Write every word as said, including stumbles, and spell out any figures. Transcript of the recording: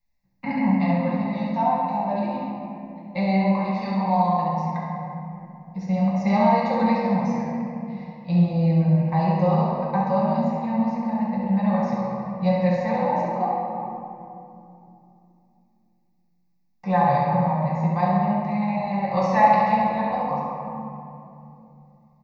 En el colegio que yo estaba, que estaba pequeña, era un colegio como de música, que se llama, se llama de hecho Colegio de Música. Y mm, ahí todos, a todos nos enseñan música desde primero básico. Y en tercero básico, claro, es como principalmente, o sea, es que es de las dos cosas.